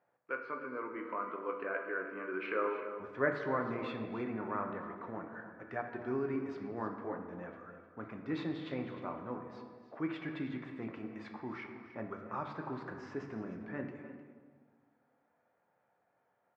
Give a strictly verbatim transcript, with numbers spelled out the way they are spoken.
That's something that'll be fun to look at here at the end of the show. With threats to our nation waiting around every corner, adaptability is more important than ever. When conditions change without notice, quick strategic thinking is crucial. And with obstacles consistently impending,